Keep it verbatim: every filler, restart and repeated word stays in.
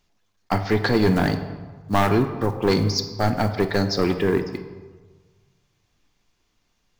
Africa Unite. Marul proclaims Pan-African solidarity.